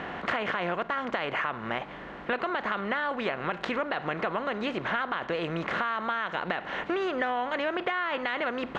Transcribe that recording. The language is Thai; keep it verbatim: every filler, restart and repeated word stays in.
ใครๆเขาก็ตั้งใจทำไหมแล้วก็มาทำหน้าเหวี่ยงมันคิดว่าแบบเหมือนกับว่าเงินยี่สิบห้าบาทตัวเองมีค่ามากอะแบบนี่น้องอันนี้มันไม่ได้นะเนี่ยมันมี